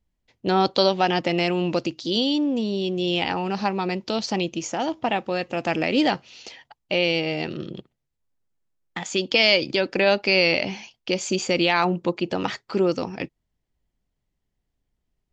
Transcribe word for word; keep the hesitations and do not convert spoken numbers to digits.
No todos van a tener un botiquín ni, ni a unos armamentos sanitizados para poder tratar la herida. Em, Así que yo creo que, que sí sería un poquito más crudo el